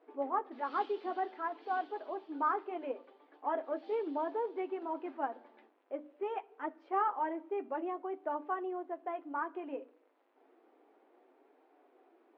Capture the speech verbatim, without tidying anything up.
बहुत राहत की खबर खास तौर पर उस माँ के लिए और उसे मदर्स डे के मौके पर। इससे अच्छा और इससे बढ़िया कोई तोहफा नहीं हो सकता एक माँ के लिए।